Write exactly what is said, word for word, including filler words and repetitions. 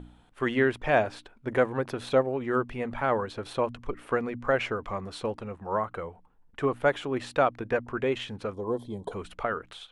For years past, the governments of several European powers have sought to put friendly pressure upon the Sultan of Morocco to effectually stop the depredations of the Riffian coast pirates.